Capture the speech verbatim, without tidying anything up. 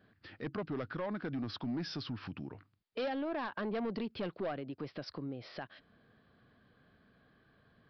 È proprio la cronaca di una scommessa sul futuro. E allora andiamo dritti al cuore di questa scommessa.